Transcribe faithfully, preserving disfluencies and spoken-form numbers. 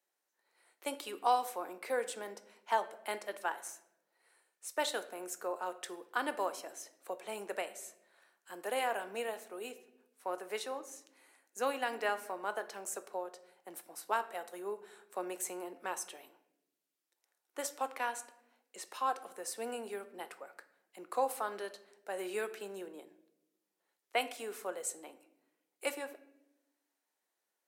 Thank you all for encouragement, help and advice. Special thanks go out to Ana Borjas for playing the bass, Andrea Ramirez Ruiz for the visuals, Zoe Langdell for mother tongue support, and François Perdriau for mixing and mastering. This podcast is part of the Swinging Europe Network and co-funded by the European Union. Thank you for listening. If you've